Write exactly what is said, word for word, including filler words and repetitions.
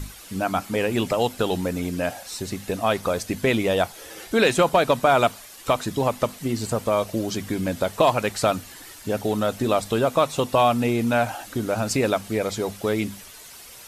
nämä meidän iltaottelumme, niin se sitten aikaisti peliä. Ja yleisö on paikan päällä kaksituhattaviisisataakuusikymmentäkahdeksan. Ja kun tilastoja katsotaan, niin kyllähän siellä vierasjoukkueen